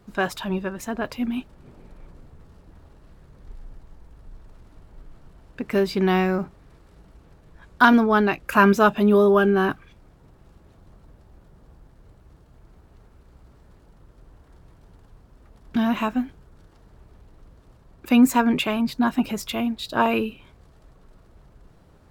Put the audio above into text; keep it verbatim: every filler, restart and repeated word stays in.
The first time you've ever said that to me. Because, you know, I'm the one that clams up and you're the one that... No, I haven't. Things haven't changed. Nothing has changed. I...